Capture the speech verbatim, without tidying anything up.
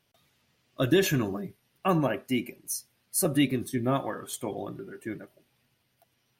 Additionally, unlike deacons, subdeacons do not wear a stole under their tunicle.